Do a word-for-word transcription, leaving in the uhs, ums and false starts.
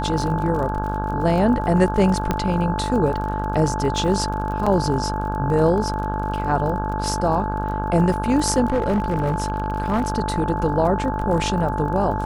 which is in Europe, land and the things pertaining to it, as ditches, houses, mills, cattle, stock, and the few simple implements constituted the larger portion of the wealth.